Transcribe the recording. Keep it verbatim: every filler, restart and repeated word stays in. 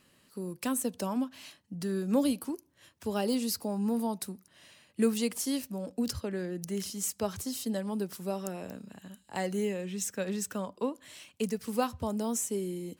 au quinze septembre, de Montricou pour aller jusqu'au Mont Ventoux. L'objectif, bon, outre le défi sportif, finalement, de pouvoir euh, aller jusqu'en, jusqu'en haut et de pouvoir, pendant ces,